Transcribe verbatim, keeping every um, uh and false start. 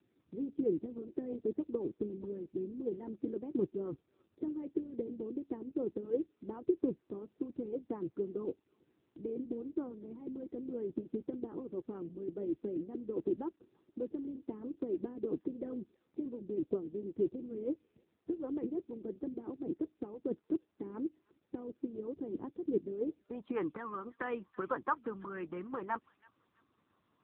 di chuyển theo hướng Tây với tốc độ từ mười đến mười lăm ki lô mét một giờ. Trong hai mươi tư đến bốn mươi tám giờ tới, bão tiếp tục có xu thế giảm cường độ. Đến bốn giờ ngày hai mươi tháng mười, vị trí tâm bão ở vào khoảng mười bảy phẩy năm độ Vĩ Bắc, một trăm lẻ tám phẩy ba độ Kinh Đông, trên vùng biển Quảng Bình, Thừa Thiên Huế. Sức gió mạnh nhất vùng gần tâm bão mạnh cấp sáu, giật cấp tám, sau suy yếu thành áp thấp nhiệt đới, di chuyển theo hướng Tây với vận tốc từ mười đến mười lăm